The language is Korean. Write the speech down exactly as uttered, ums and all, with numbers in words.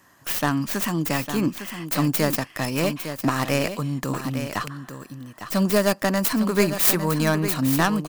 상 수상작인 정지아 작가의 말의 온도입니다. 정지아 작가는 천구백육십오 년 전남